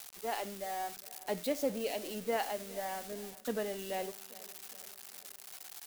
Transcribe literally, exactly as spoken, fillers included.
الإيذاء الجسدي، الإيذاء من قبل